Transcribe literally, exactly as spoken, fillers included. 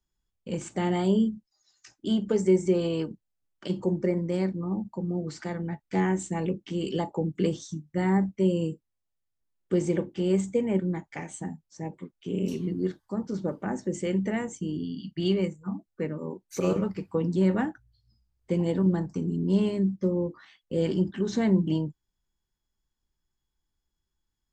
estar ahí. Y pues desde eh, comprender, ¿no? Cómo buscar una casa, lo que, la complejidad de, pues de lo que es tener una casa, o sea, porque Sí, vivir con tus papás, pues entras y vives, ¿no? Pero todo sí, lo que conlleva tener un mantenimiento, eh, incluso en limpieza